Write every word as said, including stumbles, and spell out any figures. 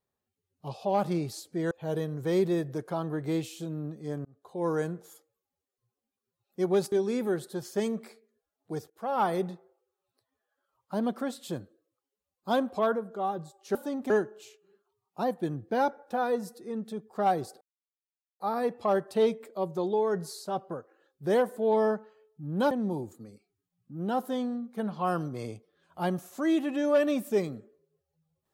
A haughty spirit had invaded the congregation in Corinth. It was believers to think with pride, I'm a Christian. I'm part of God's church. I've been baptized into Christ. I partake of the Lord's Supper. Therefore, nothing can move me. Nothing can harm me. I'm free to do anything.